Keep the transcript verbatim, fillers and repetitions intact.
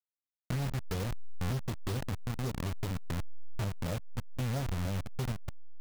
militaires,